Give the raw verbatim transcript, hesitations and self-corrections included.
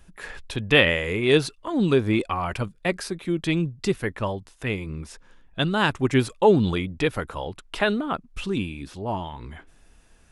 today is only the art of executing difficult things, and that which is only difficult cannot please long.